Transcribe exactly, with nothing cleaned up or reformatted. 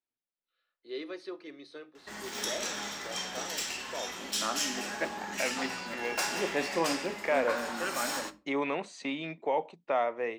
E aí vai ser o quê? Missão Impossível dez? Qual? É muito bom. Cara, eu não sei em qual que tá, velho.